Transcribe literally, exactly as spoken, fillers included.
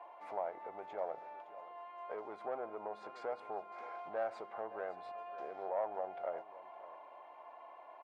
flight of Magellan. It was one of the most successful NASA programs in a long, long time.